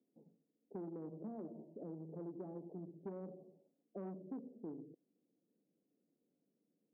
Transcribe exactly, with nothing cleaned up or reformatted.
Cun paucs ein colligiai cun sghiors el sustegn.